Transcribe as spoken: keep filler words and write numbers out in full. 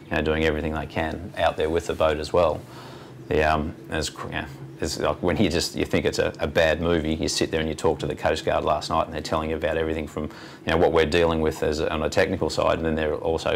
you know, doing everything they can out there with the boat as well. The, um, there's, you know, there's like when you just you think it's a, a bad movie, you sit there and you talk to the Coast Guard last night, and they're telling you about everything from, you know, what we're dealing with as a, on a technical side, and then they're also